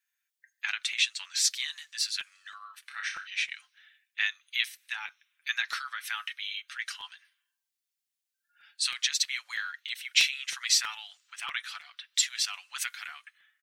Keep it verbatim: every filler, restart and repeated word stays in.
adaptations on the skin. This is a nerve pressure issue. And if that, and that curve I found to be pretty common. So just to be aware, if you change from a saddle without a cutout to a saddle with a cutout,